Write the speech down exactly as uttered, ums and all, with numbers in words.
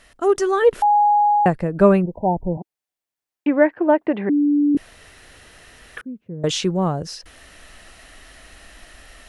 Oh, delightful, Becca, going to clap her. She recollected her creature as she was.